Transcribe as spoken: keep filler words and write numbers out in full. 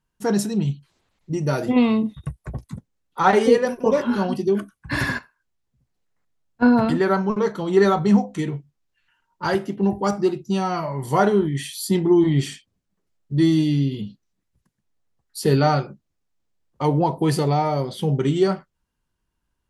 diferença de mim, de idade. Hum, Aí ele é tipo, molecão, entendeu? Ele aham. era molecão e ele era bem roqueiro. Aí, tipo, no quarto dele tinha vários símbolos de, sei lá, alguma coisa lá sombria.